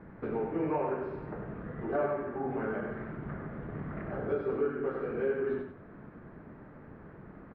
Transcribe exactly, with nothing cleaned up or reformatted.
New knowledge to help improve my life. And that's a very question every